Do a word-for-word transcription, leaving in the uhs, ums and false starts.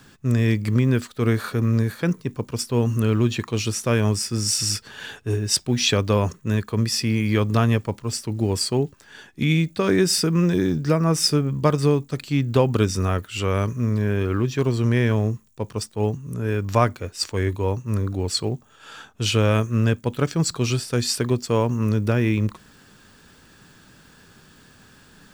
gminy, w których chętnie po prostu ludzie korzystają z, z, z pójścia do komisji i oddania po prostu głosu. I to jest dla nas bardzo taki dobry znak, że ludzie rozumieją po prostu wagę swojego głosu, że potrafią skorzystać z tego, co daje im